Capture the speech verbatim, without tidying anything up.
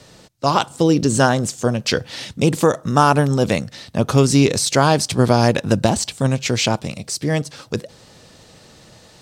thoughtfully designed furniture made for modern living. Now, Cozy strives to provide the best furniture shopping experience with